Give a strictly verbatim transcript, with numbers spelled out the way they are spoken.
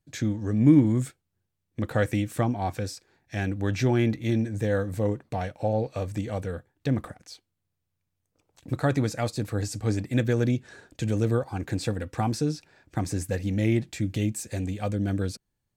to remove McCarthy from office and were joined in their vote by all of the other Democrats. McCarthy was ousted for his supposed inability to deliver on conservative promises, promises that he made to Gaetz and the other members